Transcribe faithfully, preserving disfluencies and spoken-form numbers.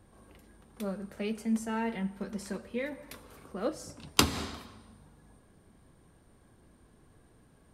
blow the plates inside and put the soap here, close.